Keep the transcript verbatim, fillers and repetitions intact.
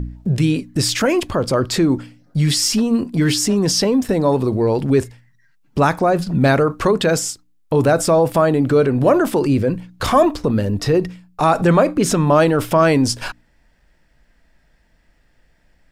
The the strange parts are too, you've seen, you're seeing the same thing all over the world with Black Lives Matter protests. Oh, that's all fine and good and wonderful even, complemented. Uh, there might be some minor fines.